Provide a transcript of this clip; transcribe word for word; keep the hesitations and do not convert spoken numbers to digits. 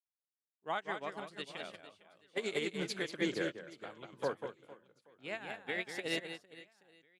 Roger, Roger welcome, welcome to the show. show. Hey, Aiden, it's great to be here. I'm looking forward to it. Yeah, very excited.